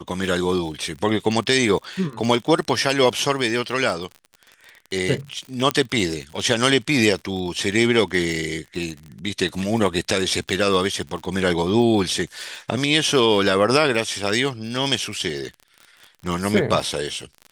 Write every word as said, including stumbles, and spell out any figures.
comer algo dulce, porque como te digo, Mm, como el cuerpo ya lo absorbe de otro lado, eh, sí, no te pide, o sea, no le pide a tu cerebro que, que, viste, como uno que está desesperado a veces por comer algo dulce. A mí eso, la verdad, gracias a Dios, no me sucede. No, no sí. me pasa eso.